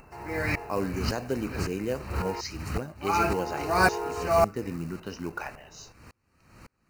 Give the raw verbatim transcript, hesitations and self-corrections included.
El llosat de llicorella, molt simple, és a dues aigües i presenta diminutes llucanes.